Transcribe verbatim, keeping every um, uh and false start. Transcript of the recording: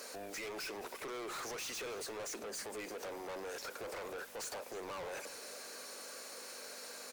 większym, których właścicielem są Lasy Państwowe i my tam mamy tak naprawdę ostatnie małe